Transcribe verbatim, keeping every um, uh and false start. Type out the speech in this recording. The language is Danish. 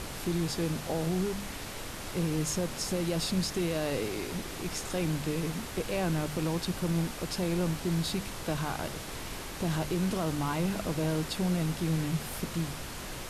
følgesvend overhovedet. Øh, så, så jeg synes, det er øh, ekstremt øh, beærende at få lov til at komme ind og tale om det musik, der har, der har ændret mig og været toneangivende, fordi